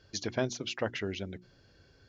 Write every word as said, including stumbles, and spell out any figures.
defensive structures in the